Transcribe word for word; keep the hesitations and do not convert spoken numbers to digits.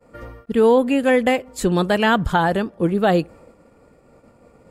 രോഗികളുടെ ചുമതലാഭാരം ഒഴിവായി